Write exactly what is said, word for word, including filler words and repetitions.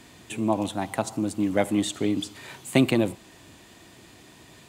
Models with our customers, new revenue streams, thinking of